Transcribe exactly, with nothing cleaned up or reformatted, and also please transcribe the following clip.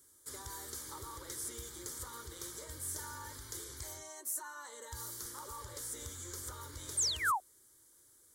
I'll always see you from the inside, the inside out. I'll always see you from the inside.